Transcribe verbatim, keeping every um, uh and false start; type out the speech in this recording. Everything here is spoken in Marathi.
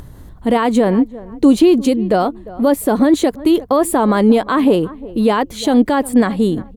राजन, तुझी जिद्द व सहनशक्ती असामान्य आहे, यात शंकाच नाही.